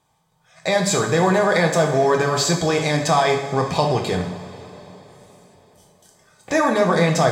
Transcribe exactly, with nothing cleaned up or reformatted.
Answer: they were never anti-war, they were simply anti-Republican. They were never anti